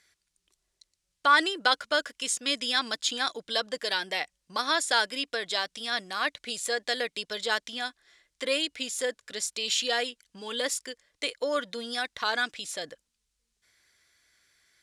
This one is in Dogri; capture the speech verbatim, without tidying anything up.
पानी बक्ख बक्ख किस्में दियां मच्छियां उपलब्ध करांदा ऐ, महासागरी प्रजातियां नाठ फीसद तलहटी प्रजातियां, त्रेई फीसद क्रस्टेशियाई, मोलस्क ते होर दूइयां ठारां फीसद।